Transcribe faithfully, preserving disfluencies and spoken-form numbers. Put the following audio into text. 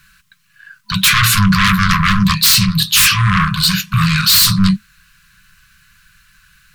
The Trafalgar River around it seemed charred as if by a sudden